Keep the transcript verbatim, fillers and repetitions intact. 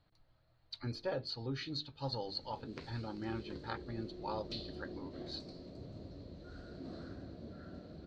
Instead, solutions to puzzles often depend on managing Pac-Man's wildly different moves.